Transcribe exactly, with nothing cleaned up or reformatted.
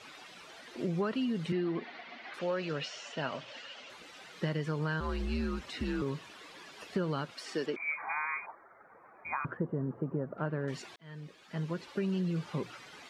what do you do for yourself that is allowing you to fill up so that oxygen to give others, and, and what's bringing you hope?